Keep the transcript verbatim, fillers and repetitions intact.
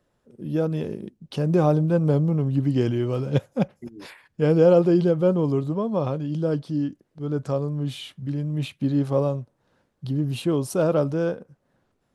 Yani kendi halimden memnunum gibi geliyor bana. Hmm. Yani herhalde yine ben olurdum ama hani illaki böyle tanınmış, bilinmiş biri falan gibi bir şey olsa herhalde